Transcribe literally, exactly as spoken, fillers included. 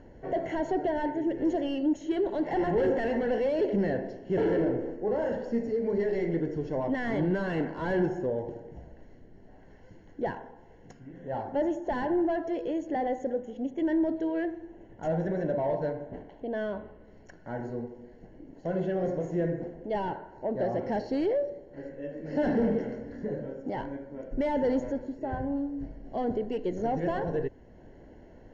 Der Kasper gerade sich mit einem Regenschirm und er macht... Wo es gar nicht mal regnet hier drinnen. Oder? Es zieht sich irgendwo her Regen, liebe Zuschauer. Nein. Nein, also. Ja. Ja. Was ich sagen wollte ist, leider ist der Ludwig nicht in meinem Modul. Aber wir sind uns in der Pause. Genau. Also, soll nicht immer was passieren. Ja, und ja. Da ist der Kashi. Ja, mehr hat er nichts dazu sagen. Und die Birgit ist auch da.